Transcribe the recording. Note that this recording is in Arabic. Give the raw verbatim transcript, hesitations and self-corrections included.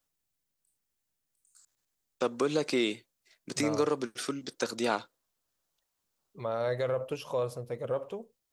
طب بقول لك ايه، بتيجي اه، نجرب الفول بالتخديعة؟ ما جربتوش خالص، انت جربته؟